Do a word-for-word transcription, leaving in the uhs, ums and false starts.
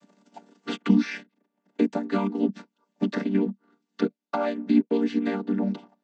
Stoosh est un girl group ou trio de R and B originaire de Londres.